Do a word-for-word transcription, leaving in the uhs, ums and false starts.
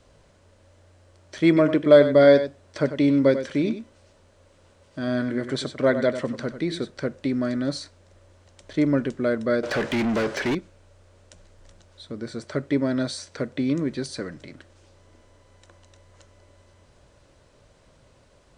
three multiplied by thirteen by three, and we have to subtract that from thirty, so thirty minus three multiplied by thirteen by three, so this is thirty minus thirteen, which is seventeen.